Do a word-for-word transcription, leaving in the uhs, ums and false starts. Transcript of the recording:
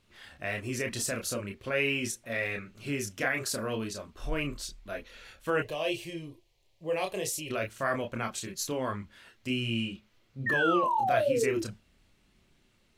and he's able to set up so many plays, and his ganks are always on point. Like, for a guy who we're not going to see like farm up an absolute storm, the goal that he's able to